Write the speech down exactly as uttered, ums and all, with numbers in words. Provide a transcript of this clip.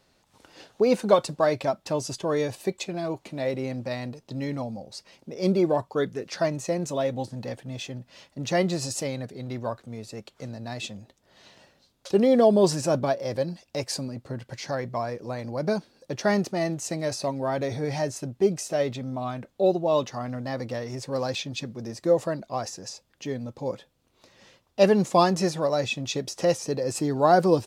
We Forgot to Break Up tells the story of fictional Canadian band The New Normals, an indie rock group that transcends labels and definition and changes the scene of indie rock music in the nation. The New Normals is led by Evan, excellently portrayed by Lane Weber, a trans man singer-songwriter who has the big stage in mind, all the while trying to navigate his relationship with his girlfriend Isis, June Laporte. Evan finds his relationships tested as the arrival of